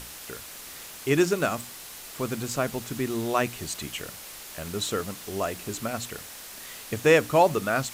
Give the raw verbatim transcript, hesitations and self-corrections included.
It is enough for the disciple to be like his teacher, and the servant like his master. If they have called the master